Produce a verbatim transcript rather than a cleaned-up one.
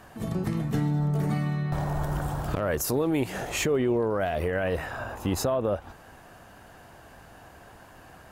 All right, so let me show you where we're at here. I, if you saw the